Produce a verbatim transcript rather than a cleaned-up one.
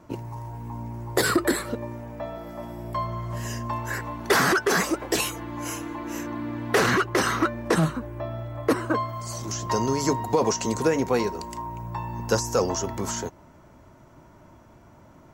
Слушай, да ну ее к бабушке, никуда я не поеду. Достала уже бывшая.